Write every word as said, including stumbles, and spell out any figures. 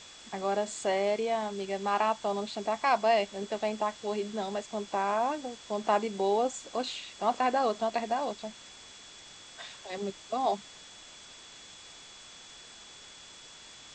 Agora, série, amiga, maratona, no instante acaba, é. Eu não tô pra estar corrido, não, mas quando tá, quando tá de boas, oxi, uma atrás da outra, uma atrás da outra. É muito bom.